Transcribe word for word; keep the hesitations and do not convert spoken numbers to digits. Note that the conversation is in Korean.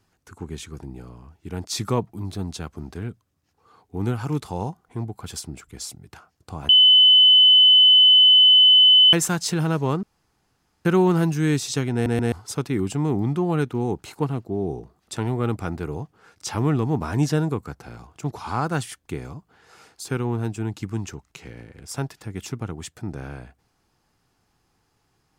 듣고 계시거든요. 이런 직업 운전자분들 오늘 하루 더 행복하셨으면 좋겠습니다. 더 안... 팔사칠일 번 새로운 한 주의 시작이네. 서디 요즘은 운동을 해도 피곤하고 작년과는 반대로 잠을 너무 많이 자는 것 같아요. 좀 과하다 싶게요. 새로운 한 주는 기분 좋게 산뜻하게 출발하고 싶은데